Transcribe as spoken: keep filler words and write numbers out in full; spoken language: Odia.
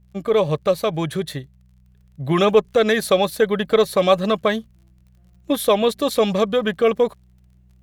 ଙ୍କର ହତାଶା ବୁଝୁଛି, ଗୁଣବତ୍ତା ନେଇ ସମସ୍ୟାଗୁଡ଼ିକର ସମାଧାନ ପାଇଁ ମୁଁ ସମସ୍ତ ସମ୍ଭାବ୍ୟ ବିକଳ୍ପ